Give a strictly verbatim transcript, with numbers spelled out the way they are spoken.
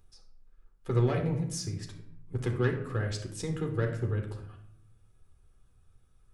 For the lightning had ceased with the great crash that seemed to have wrecked the Red Cloud.